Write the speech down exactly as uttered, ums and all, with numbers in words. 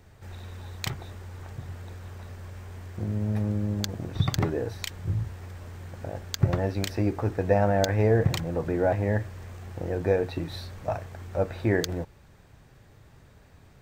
Mm, let's do this. Right. And as you can see, you click the down arrow here, and it'll be right here. And you'll go to like up here, and you'll